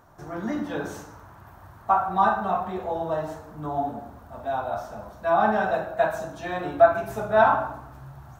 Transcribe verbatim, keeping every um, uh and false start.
religious, but might not be always normal about ourselves. Now I know that that's a journey, but it's about